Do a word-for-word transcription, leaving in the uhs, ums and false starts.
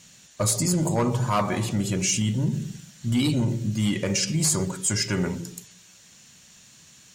Aus diesem Grund habe ich mich entschieden, gegen die Entschließung zu stimmen.